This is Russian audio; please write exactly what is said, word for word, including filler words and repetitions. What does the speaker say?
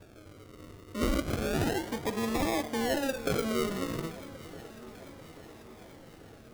Поднимает нервы.